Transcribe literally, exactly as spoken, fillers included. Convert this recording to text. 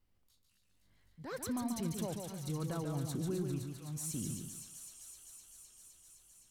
That mountain top pass the other ones wey we don see.